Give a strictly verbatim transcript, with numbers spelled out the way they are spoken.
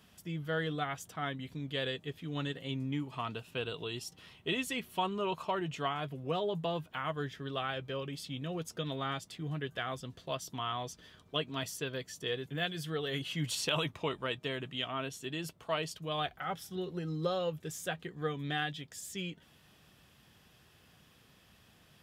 It's the very last time you can get it if you wanted a new Honda Fit at least. It is a fun little car to drive, well above average reliability, so you know it's gonna last two hundred thousand plus miles like my Civics did. And that is really a huge selling point right there, to be honest. It is priced well. I absolutely love the second row Magic seat.